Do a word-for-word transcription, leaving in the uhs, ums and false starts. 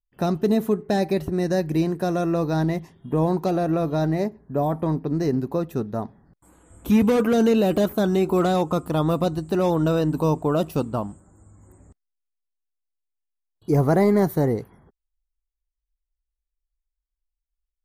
Company food packets మీద green కలర్లో కానీ బ్రౌన్ కలర్లో కానీ డాట్ ఉంటుంది, ఎందుకో చూద్దాం. కీబోర్డ్లోని లెటర్స్ అన్నీ కూడా ఒక క్రమ పద్ధతిలో ఉండవెందుకో కూడా చూద్దాం. ఎవరైనా సరే